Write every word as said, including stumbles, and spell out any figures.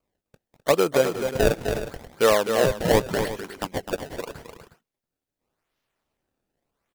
Other than this, there are more, more countries.